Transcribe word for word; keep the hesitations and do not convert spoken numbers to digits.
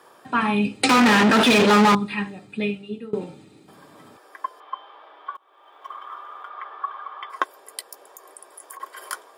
ไปเท่านั้นโอเคเราลองทำแบบเพลงนี้ดู